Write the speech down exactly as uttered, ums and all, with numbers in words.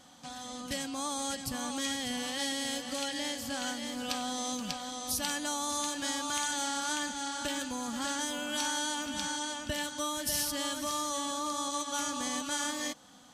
به ماتم گل زهرا سلام من به محرم به قصه و غم من